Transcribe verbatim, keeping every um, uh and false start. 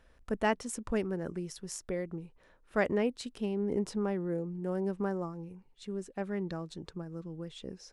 But that disappointment at least was spared me, for at night she came into my room, knowing of my longing. She was ever indulgent to my little wishes.